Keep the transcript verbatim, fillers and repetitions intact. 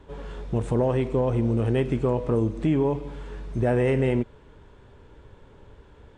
morfológicos, inmunogenéticos, productivos, de A D N.